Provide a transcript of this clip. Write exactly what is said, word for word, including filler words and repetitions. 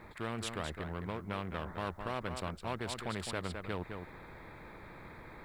Drone strike in remote Nangarhar province on August twenty-seventh killed